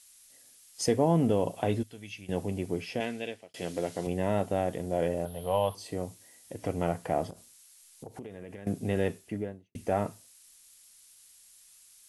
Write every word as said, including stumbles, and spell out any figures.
Secondo, hai tutto vicino, quindi puoi scendere, farci una bella camminata, riandare al negozio e tornare a casa. Oppure nelle, gran- nelle più grandi città.